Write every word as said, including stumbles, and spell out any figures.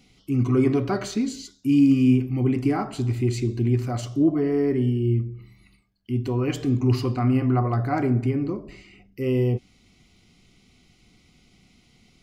incluyendo taxis y mobility apps, es decir, si utilizas Uber y, y todo esto, incluso también BlaBlaCar, entiendo. Eh,